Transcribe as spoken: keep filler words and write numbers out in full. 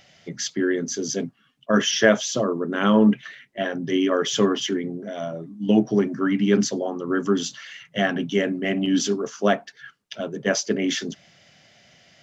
experiences. And our chefs are renowned, and they are sourcing uh, local ingredients along the rivers, and again, menus that reflect uh, the destinations.